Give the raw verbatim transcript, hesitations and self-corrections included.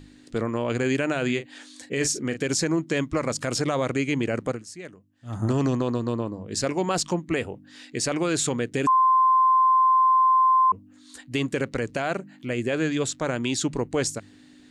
pero no agredir a nadie, es meterse en un templo, a rascarse la barriga y mirar para el cielo. Ajá. No, no, no, no, no, no, no. Es algo más complejo. Es algo de someter, de interpretar la idea de Dios para mí, su propuesta.